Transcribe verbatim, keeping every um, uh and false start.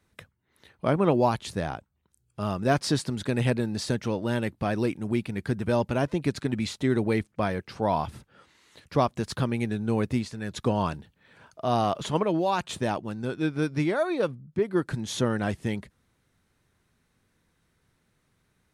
Well, I'm going to watch that. Um, that system's going to head into the Central Atlantic by late in the week, and it could develop. But I think it's going to be steered away by a trough, trough that's coming into the Northeast, and it's gone. Uh, so I'm going to watch that one. The, the the area of bigger concern, I think,